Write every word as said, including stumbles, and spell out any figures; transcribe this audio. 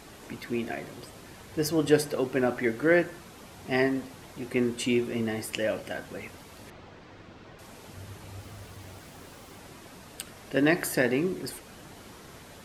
between items. This will just open up your grid and you can achieve a nice layout that way. The next setting is